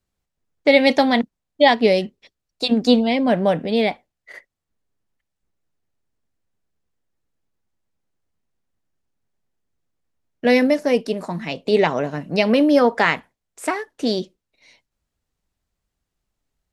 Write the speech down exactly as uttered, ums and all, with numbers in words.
จะได้ไม่ต้องมันเลือกอยู่อีกกินกินไว้หมดหมดไว้นี่แหละเรายังไม่เคยกินของไหตี้เหลาเลยค่ะยังไม่มีโอกาสสักที